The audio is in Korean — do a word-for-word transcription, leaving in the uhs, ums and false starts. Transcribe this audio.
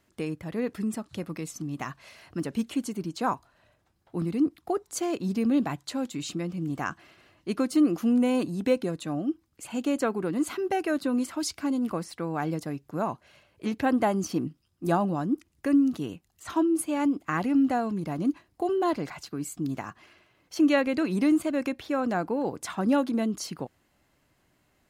데이터를 분석해 보겠습니다. 먼저 빅퀴즈 드리죠. 오늘은 꽃의 이름을 맞춰주시면 됩니다. 이 꽃은 국내 이백여 종, 세계적으로는 삼백여 종이 서식하는 것으로 알려져 있고요. 일편단심, 영원, 끈기, 섬세한 아름다움이라는 꽃말을 가지고 있습니다. 신기하게도 이른 새벽에 피어나고 저녁이면 지고